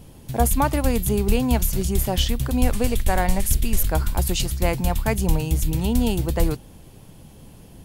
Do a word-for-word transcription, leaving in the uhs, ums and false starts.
рассматривает заявления в связи с ошибками в электоральных списках, осуществляет необходимые изменения и выдает